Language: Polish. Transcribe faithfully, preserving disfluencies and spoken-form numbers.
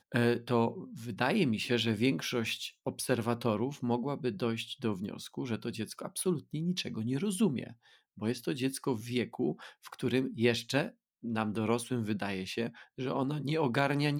to wydaje mi się, że większość obserwatorów mogłaby dojść do wniosku, że to dziecko absolutnie niczego nie rozumie, bo jest to dziecko w wieku, w którym jeszcze nam dorosłym wydaje się, że ono nie ogarnia